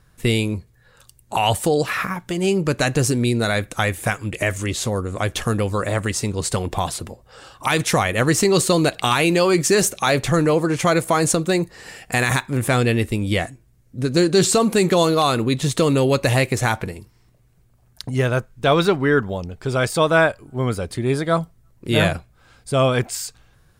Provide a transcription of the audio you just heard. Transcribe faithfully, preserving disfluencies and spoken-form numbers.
thing awful happening, but that doesn't mean that I've I've found every sort of I've turned over every single stone possible. I've tried every single stone that I know exists. I've turned over to try to find something, and I haven't found anything yet. There, there's something going on. We just don't know what the heck is happening. Yeah, that that was a weird one because I saw that. When was that? Two days ago? Yeah. yeah. So it's